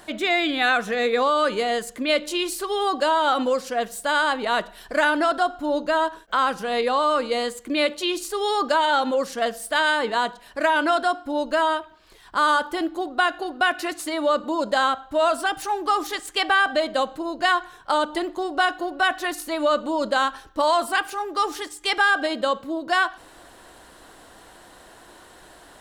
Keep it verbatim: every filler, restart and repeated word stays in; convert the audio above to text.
Dzień ja żyją jest kmieci sługa, muszę wstawiać rano do pługa. A że jo jest kmieci sługa, muszę wstawiać rano do pługa. A ten Kuba, Kuba czy syło Buda, pozaprzął go wszystkie baby do pługa. A ten Kuba, Kuba czy syło Buda, pozaprzął go wszystkie baby do pługa.